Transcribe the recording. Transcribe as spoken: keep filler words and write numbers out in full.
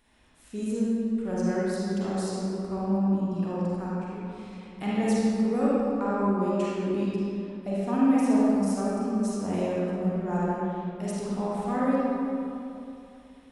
Physical preserves which are still common in the old country, and as we groped our way through it, I found myself consulting the slayer of my brother as to how far it